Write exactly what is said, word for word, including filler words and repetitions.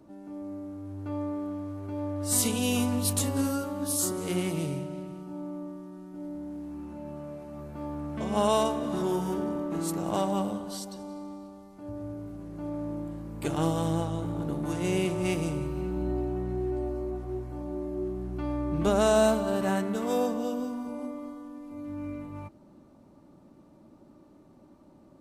seems to say all hope is lost, gone away. But I know